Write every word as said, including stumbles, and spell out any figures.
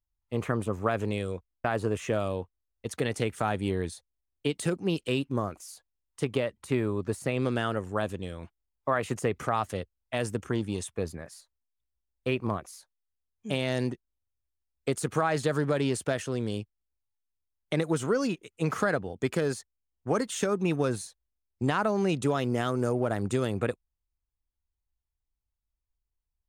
in terms of revenue, size of the show. It's going to take five years. It took me eight months to get to the same amount of revenue, or I should say profit, as the previous business. Eight months. Mm-hmm. And it surprised everybody, especially me. And it was really incredible because what it showed me was not only do I now know what I'm doing, but it